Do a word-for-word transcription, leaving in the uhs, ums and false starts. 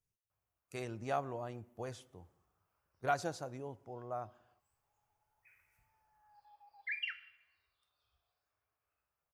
que el diablo ha impuesto. Gracias a Dios por la